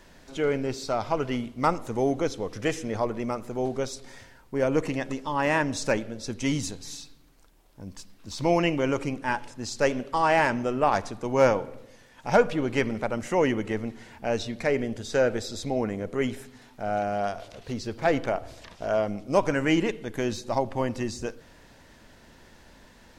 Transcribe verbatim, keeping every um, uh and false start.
During this uh, holiday month of August, well, traditionally holiday month of August, we are looking at the I am statements of Jesus. And this morning we're looking at this statement, I am the light of the world. I hope you were given, in fact I'm sure you were given, as you came into service this morning, a brief uh, piece of paper. Um, I'm not going to read it because the whole point is that